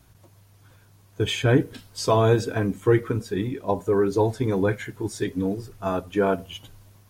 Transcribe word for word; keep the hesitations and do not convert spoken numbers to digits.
The shape, size and frequency of the resulting electrical signals are judged.